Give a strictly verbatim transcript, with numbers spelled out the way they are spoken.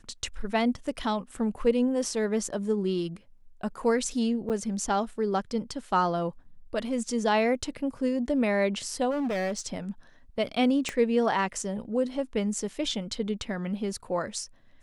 to prevent the Count from quitting the service of the League, a course he was himself reluctant to follow, but his desire to conclude the marriage so embarrassed him that any trivial accident would have been sufficient to determine his course.